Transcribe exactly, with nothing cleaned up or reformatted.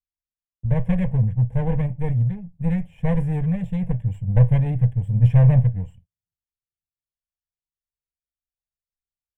Batarya koymuş. Bu powerbankler gibi direkt şarj yerine şeyi takıyorsun. Bataryayı takıyorsun. Dışarıdan takıyorsun.